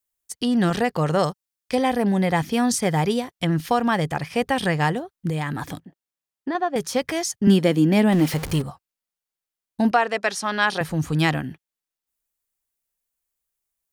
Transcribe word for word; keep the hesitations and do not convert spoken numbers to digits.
y nos recordó que la remuneración se daría en forma de tarjetas regalo de Amazon. Nada de cheques ni de dinero en efectivo. Un par de personas refunfuñaron.